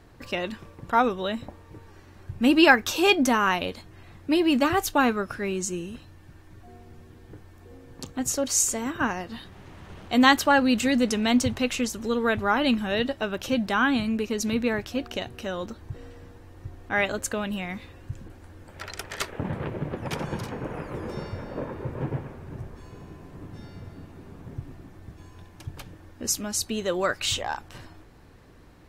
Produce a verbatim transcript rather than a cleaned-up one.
Our kid. Probably. Maybe our kid died. Maybe that's why we're crazy. That's so sad. And that's why we drew the demented pictures of Little Red Riding Hood of a kid dying, because maybe our kid got killed. Alright, let's go in here. This must be the workshop.